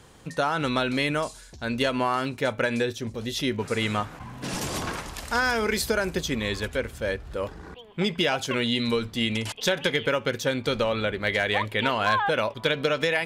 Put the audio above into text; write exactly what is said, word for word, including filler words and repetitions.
lontano, ma almeno andiamo anche a prenderci un po' di cibo prima. Ah, è un ristorante cinese, perfetto. Mi piacciono gli involtini. Certo che però per cento dollari magari anche no, eh. Però potrebbero avere